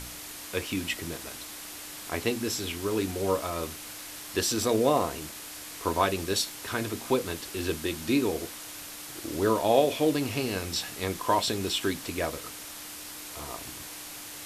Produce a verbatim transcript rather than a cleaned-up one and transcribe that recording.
a huge commitment. I think this is really more of, this is a line. Providing this kind of equipment is a big deal. We're all holding hands and crossing the street together. Um,